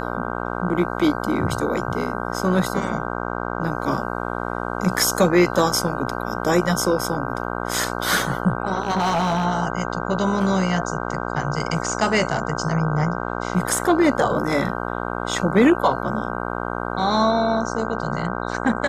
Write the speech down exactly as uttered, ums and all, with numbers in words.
ブリッピーっていう人がいて、その人のなんかエクスカベーターソングとかダイナソーソングとかああ、えっと子供のやつって感じ。エクスカベーターってちなみに何？エクスカベーターはね、ショベルカーかな。ああ、そういうことね。